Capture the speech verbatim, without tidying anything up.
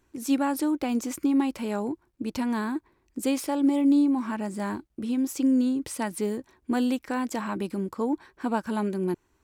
जिबाजौ दाइनजिस्नि मायथाइयाव, बिथाङा जैसालमेरनि महाराजा भीम सिंहनि फिसाजो मल्लिका जहाँ बेगमखौ हाबा खालामदोंमोन।